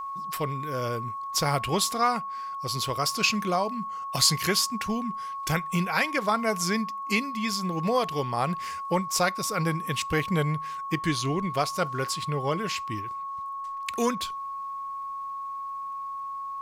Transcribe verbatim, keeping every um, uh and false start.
von äh, Zarathustra, aus dem zoroastrischen Glauben, aus dem Christentum, dann hineingewandert sind in diesen Mordroman und zeigt es an den entsprechenden Episoden, was da plötzlich eine Rolle spielt. Und